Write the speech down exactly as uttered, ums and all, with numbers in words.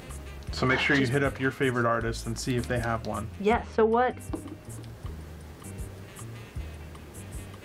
So make sure you hit up your favorite artist and see if they have one. Yeah, so what